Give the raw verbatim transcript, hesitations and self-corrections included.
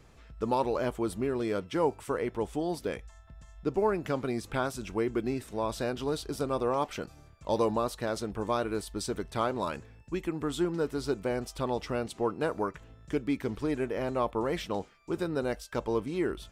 The Model F was merely a joke for April Fool's Day. The Boring Company's passageway beneath Los Angeles is another option. Although Musk hasn't provided a specific timeline, we can presume that this advanced tunnel transport network could be completed and operational within the next couple of years,